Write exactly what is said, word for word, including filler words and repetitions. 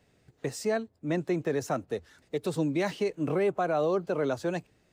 especialmente interesante. Esto es un viaje reparador de relaciones